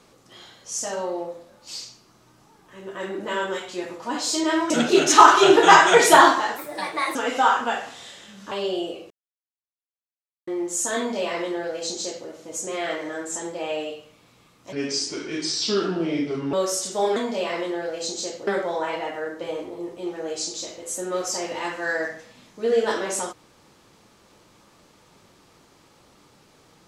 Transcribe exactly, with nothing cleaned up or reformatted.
So, I'm, I'm now I'm like, do you have a question? I'm going to keep talking about yourself. That's my thought, but I, on Sunday I'm in a relationship with this man, and on Sunday, it's the, it's certainly the most vulnerable. Monday I'm in a relationship with vulnerable I've ever been in, in relationship. It's the most I've ever really let myself